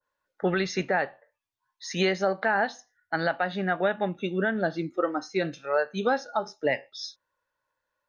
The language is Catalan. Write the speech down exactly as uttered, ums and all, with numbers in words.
Publicitat: si és el cas, en la pàgina web on figuren les informacions relatives als plecs.